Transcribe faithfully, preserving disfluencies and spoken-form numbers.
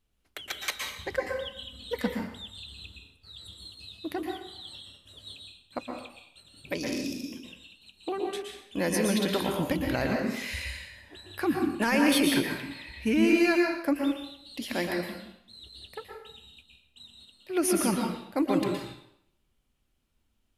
Look up. Look up. Look up. Hopp. Und? Na, sie möchte doch auf dem Bett bleiben. Komm, nein, nicht hinkommen. Hier, komm, dich reinkommen. Komm. Los, komm, komm runter.